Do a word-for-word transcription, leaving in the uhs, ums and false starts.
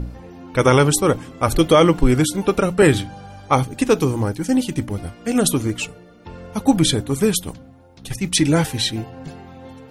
Καταλάβες τώρα, αυτό το άλλο που είδες είναι το τραπέζι. Α, κοίτα το δωμάτιο, δεν είχε τίποτα. Έλα να στο δείξω. Ακούμπησε το, δες το. Και αυτή η ψηλάφιση